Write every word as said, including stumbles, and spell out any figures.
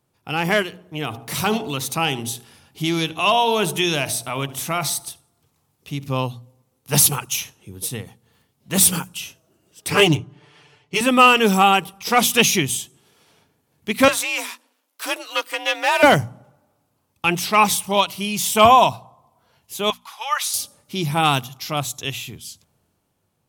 And I heard it, you know, countless times. He would always do this. I would trust people this much, he would say. This much. It's tiny. He's a man who had trust issues because he couldn't look in the mirror and trust what he saw. So, of course, he had trust issues.